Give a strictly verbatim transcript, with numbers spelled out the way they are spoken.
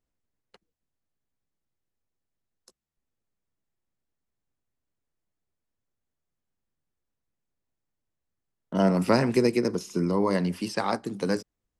انا فاهم كده كده، بس اللي هو يعني في ساعات انت لازم